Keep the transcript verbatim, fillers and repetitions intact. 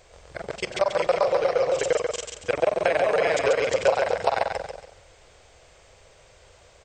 And we keep talking about the Holy Ghost. Then one man ran to read the Bible back.